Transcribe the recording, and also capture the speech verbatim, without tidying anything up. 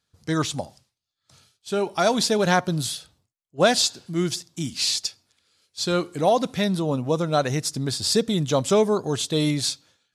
big or small. So I always say what happens west moves east. So it all depends on whether or not it hits the Mississippi and jumps over or stays